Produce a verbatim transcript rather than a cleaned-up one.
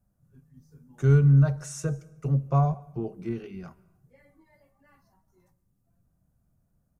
Que n'accepte-t-on pas pour guérir?